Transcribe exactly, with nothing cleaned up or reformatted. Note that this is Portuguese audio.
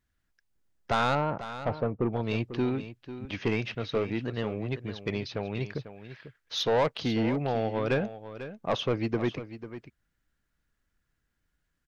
tá passando por um momento diferente na sua vida, né? Único, uma experiência única. Só que uma hora a sua vida vai ter